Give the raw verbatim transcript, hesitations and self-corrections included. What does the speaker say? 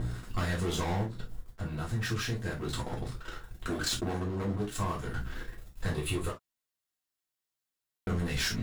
I have resolved, and nothing shall shake that resolve, to explore a little bit farther, and if you've determination,